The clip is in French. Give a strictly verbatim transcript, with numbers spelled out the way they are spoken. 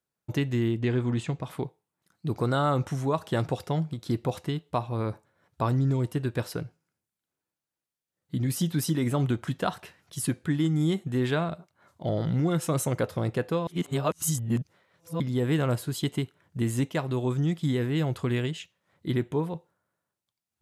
des, des révolutions parfois. Donc on a un pouvoir qui est important et qui est porté par, euh, par une minorité de personnes. Il nous cite aussi l'exemple de Plutarque, qui se plaignait déjà en moins cinq cent quatre-vingt-quatorze il y avait dans la société, des écarts de revenus qu'il y avait entre les riches et les pauvres,